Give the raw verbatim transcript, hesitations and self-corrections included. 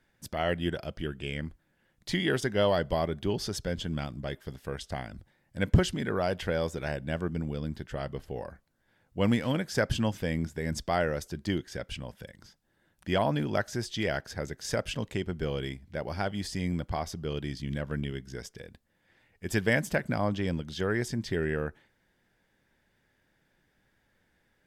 inspired you to up your game? Two years ago, I bought a dual suspension mountain bike for the first time, and it pushed me to ride trails that I had never been willing to try before. When we own exceptional things, they inspire us to do exceptional things. The all-new Lexus G X has exceptional capability that will have you seeing the possibilities you never knew existed. Its advanced technology and luxurious interior